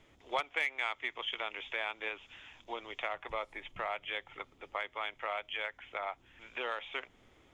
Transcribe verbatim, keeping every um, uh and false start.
One thing uh, people should understand is when we talk about these projects, the, the pipeline projects, uh, there are certain